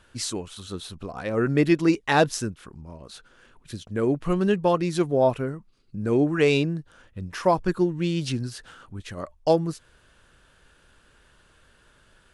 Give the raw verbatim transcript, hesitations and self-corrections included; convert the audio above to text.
These sources of supply are admittedly absent from Mars, which has no permanent bodies of water, no rain, and tropical regions which are almost